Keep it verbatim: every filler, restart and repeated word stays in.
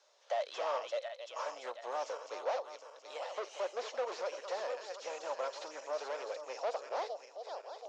That, yeah, oh, yeah, yeah, I'm your brother. Wait, what? Yeah. Wait, but Mister Nobody's not your dad. Yeah, I know, but I'm still your brother anyway. Wait, hold on, what?